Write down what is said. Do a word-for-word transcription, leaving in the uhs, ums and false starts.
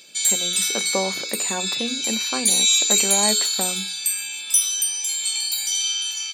underpinnings of both accounting and finance are derived from